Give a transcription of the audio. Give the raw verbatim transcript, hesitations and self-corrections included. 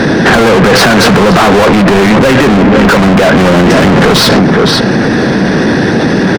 a little bit sensible about what you do. They didn't come and get me or anything, because